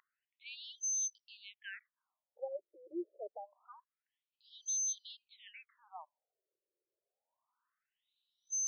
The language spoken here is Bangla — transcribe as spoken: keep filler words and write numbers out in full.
এই এলাকার প্রায় তিরিশ শতাংশ